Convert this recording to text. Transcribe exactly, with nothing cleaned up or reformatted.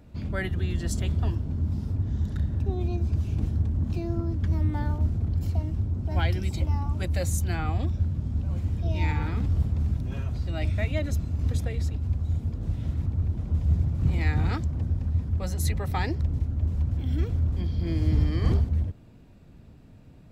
Where did we just take them? To the, to the mountain. Why did we take with the snow? Yeah. yeah. Yes. You like that? Yeah, just push that you see. Yeah. Was it super fun? Mm-hmm. Mm-hmm.